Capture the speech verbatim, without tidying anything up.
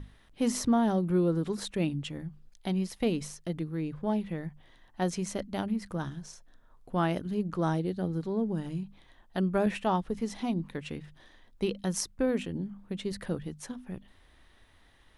His smile grew a little stranger, and his face a degree whiter, as he set down his glass, quietly glided a little away, and brushed off with his handkerchief the aspersion which his coat had suffered.